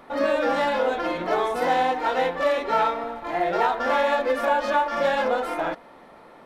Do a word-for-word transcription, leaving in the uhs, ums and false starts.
qui dansait avec les gars, elle a prévu sa Jean-Pierre le cinq.